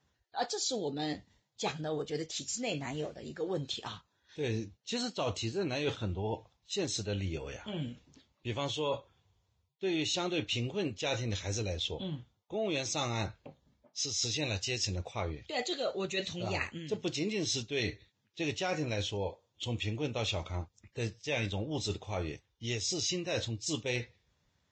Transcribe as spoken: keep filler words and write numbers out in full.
啊，这是我们讲的我觉得体制内男友的一个问题啊。对，其实找体制内男友很多现实的理由呀。嗯，比方说对于相对贫困家庭的孩子来说，嗯，公务员上岸是实现了阶层的跨越。对啊，这个我觉得同意啊。嗯，这不仅仅是对这个家庭来说从贫困到小康的这样一种物质的跨越，也是心态从自卑